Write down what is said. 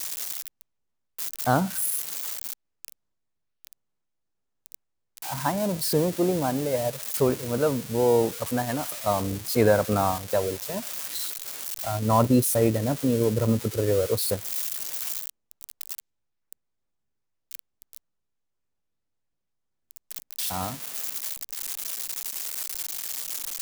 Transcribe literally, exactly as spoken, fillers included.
हाँ हाँ यार, स्विमिंग पूल ही मान ले यार, थोड़ी मतलब वो अपना है ना, अम, इधर अपना क्या बोलते हैं, नॉर्थ ईस्ट साइड है ना अपनी, वो ब्रह्मपुत्र रिवर उससे। हाँ